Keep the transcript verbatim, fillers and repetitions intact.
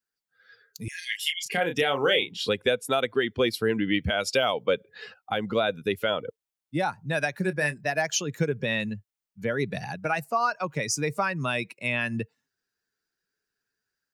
Yeah, he was kind of downrange. Like, that's not a great place for him to be passed out, but I'm glad that they found him. Yeah, no, that could have been, that actually could have been very bad. But I thought, okay, so they find Mike, and